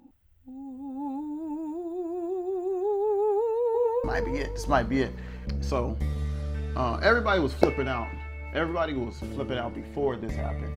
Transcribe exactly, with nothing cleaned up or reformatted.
Might be it. This might be it. So uh, everybody was flipping out. Everybody was flipping out before this happened.